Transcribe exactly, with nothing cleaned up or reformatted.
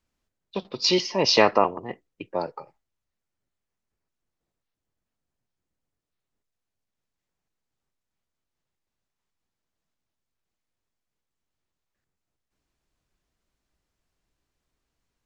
ちょっと小さいシアターもね、いっぱいあるから。